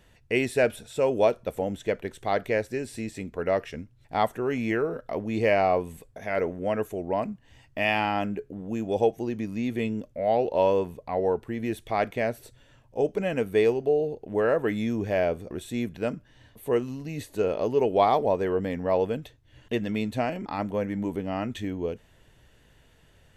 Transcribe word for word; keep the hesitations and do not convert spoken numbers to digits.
A S A P's So What, the Foam Skeptics podcast, is ceasing production. After a year, we have had a wonderful run, and we will hopefully be leaving all of our previous podcasts open and available wherever you have received them for at least a, a little while while they remain relevant. In the meantime, I'm going to be moving on to... Uh,